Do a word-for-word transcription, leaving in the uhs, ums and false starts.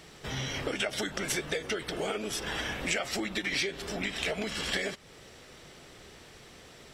Eu já fui presidente oito anos, já fui dirigente político há muito tempo.